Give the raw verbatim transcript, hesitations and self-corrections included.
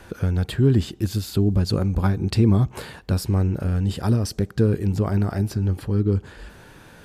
Äh, natürlich ist es so bei so einem breiten Thema, dass man äh, nicht alle Aspekte in so einer einzelnen Folge